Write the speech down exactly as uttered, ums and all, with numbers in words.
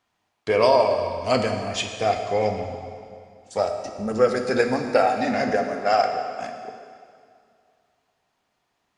Però noi abbiamo una città a Como, infatti, come voi avete le montagne, noi abbiamo il lago. Ecco.